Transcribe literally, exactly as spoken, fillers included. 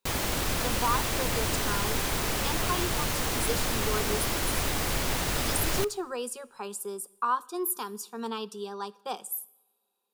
the vibe of your time, and how you want to position your business. The decision to raise your prices often stems from an idea like this.